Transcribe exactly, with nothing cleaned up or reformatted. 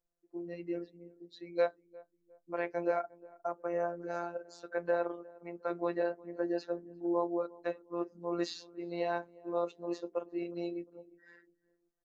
punya idealisme sehingga mereka nggak apa ya nggak sekedar minta gua aja minta jasa gua buat eh lu nulis ini ya lu harus nulis seperti ini gitu.